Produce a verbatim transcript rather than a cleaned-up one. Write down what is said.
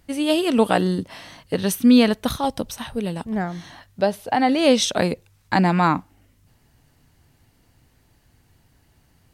هي اللغة الرسمية للتخاطب، صح ولا لا؟ نعم. بس أنا ليش أنا مع